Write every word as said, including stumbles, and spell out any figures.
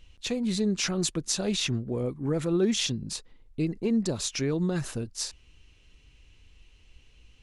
changes in transportation work revolutions in industrial methods.